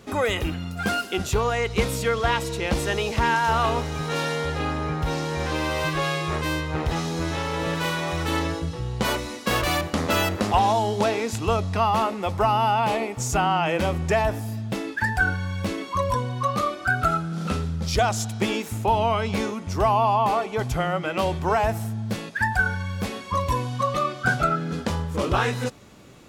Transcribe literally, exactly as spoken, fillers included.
Grin. Enjoy it, it's your last chance anyhow. Always look on the bright side of death. Just before you draw your terminal breath. For life is